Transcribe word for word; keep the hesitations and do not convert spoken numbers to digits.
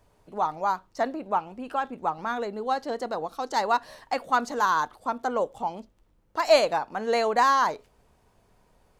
ผิดหวังว่ะฉันผิดหวังพี่ก้อยผิดหวังมากเลยนึกว่าเชอจะแบบว่าเข้าใจว่าไอ้ความฉลาดความตลกของพระเอกอ่ะมันเร็วได้